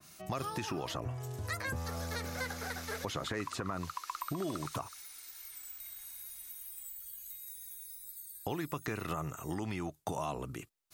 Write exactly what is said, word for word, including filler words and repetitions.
Martti Suosalo. Osa seitsemän. Luuta. Olipa kerran lumiukko Albi.